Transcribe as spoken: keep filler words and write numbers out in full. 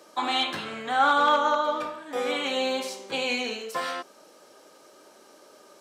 moment you know